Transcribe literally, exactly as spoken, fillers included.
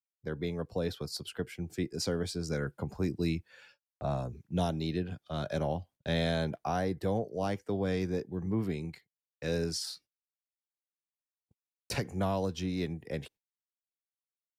They're being replaced with subscription fee services that are completely um, non-needed uh, at all. And I don't like the way that we're moving as technology and, and